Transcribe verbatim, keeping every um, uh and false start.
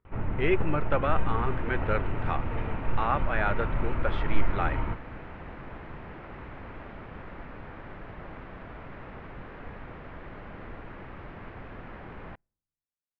ایک مرتبہ آنکھ میں درد تھا، آپ عیادت کو تشریف لائے۔